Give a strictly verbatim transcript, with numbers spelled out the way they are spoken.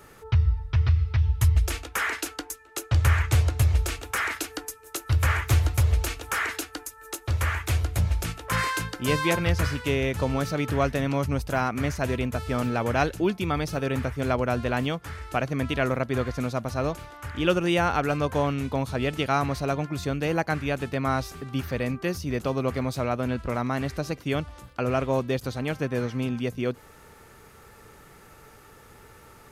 Y es viernes, así que como es habitual tenemos nuestra mesa de orientación laboral, última mesa de orientación laboral del año. Parece mentira lo rápido que se nos ha pasado. Y el otro día, hablando con, con Javier, llegábamos a la conclusión de la cantidad de temas diferentes y de todo lo que hemos hablado en el programa en esta sección a lo largo de estos años, desde dos mil dieciocho.